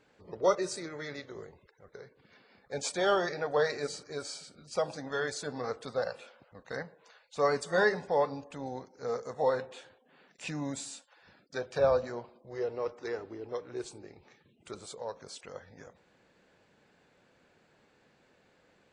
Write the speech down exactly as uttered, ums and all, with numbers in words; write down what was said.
What is he really doing? Okay, and stereo, in a way, is is something very similar to that. Okay, so it's very important to uh, avoid cues that tell you we are not there, we are not listening to this orchestra here.